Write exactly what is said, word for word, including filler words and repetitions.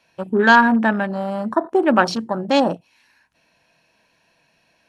골라야 한다면은 커피를 마실 건데